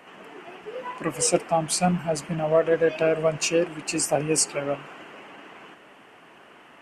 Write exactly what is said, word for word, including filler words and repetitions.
Professor Thompson has been awarded a Tier One chair, which is the highest level.